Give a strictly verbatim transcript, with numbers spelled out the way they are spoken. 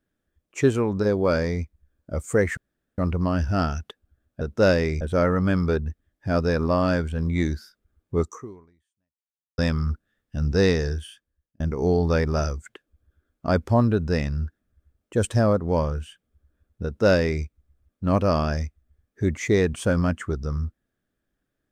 chiseled their way afresh onto my heart, that they, as I remembered how their lives and youth were cruelly them and theirs and all they loved. I pondered then just how it was that they, not I, who'd shared so much with them,